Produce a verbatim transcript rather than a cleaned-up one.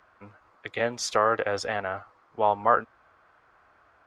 again starred as Anna, while Martin